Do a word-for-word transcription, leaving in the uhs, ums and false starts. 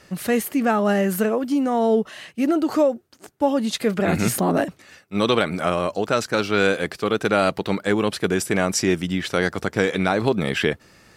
festivale, s rodinou, jednoducho v pohodičke v Bratislave. No dobre, otázka, že ktoré teda potom európske destinácie vidíš tak ako také najvhodnejšie?